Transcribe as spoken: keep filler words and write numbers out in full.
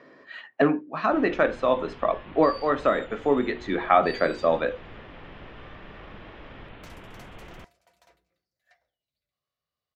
And how do they try to solve this problem? Or, or sorry, before we get to how they try to solve it,